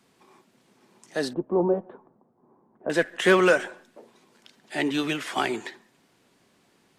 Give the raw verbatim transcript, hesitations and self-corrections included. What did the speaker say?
as a diplomat, as a traveler, and you will find